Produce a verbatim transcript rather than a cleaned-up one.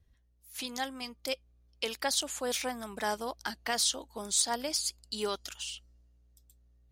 Finalmente, el caso fue renombrado a Caso González y otros.